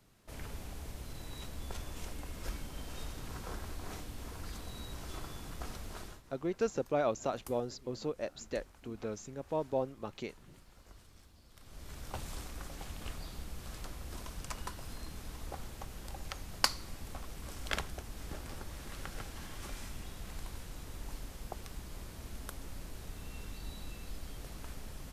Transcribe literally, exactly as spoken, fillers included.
A greater supply of such bonds also adds depth to the Singapore bond market.